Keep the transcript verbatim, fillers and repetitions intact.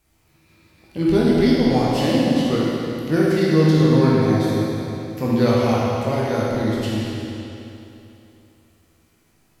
And plenty of people want change, but very few go to the Lord and ask Him from their heart, Father God, please change me.